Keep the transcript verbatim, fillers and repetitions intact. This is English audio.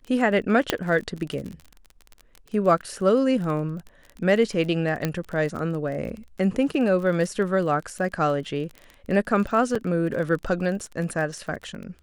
He had it much at heart to begin. He walked slowly home, meditating that enterprise on the way, and thinking over Mister Verloc's psychology in a composite mood of repugnance and satisfaction.